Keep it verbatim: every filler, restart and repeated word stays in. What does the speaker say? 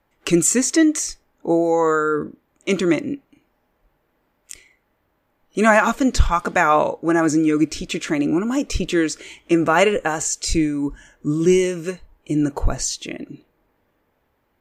consistent or intermittent? You know, I often talk about when I was in yoga teacher training, one of my teachers invited us to live in the question.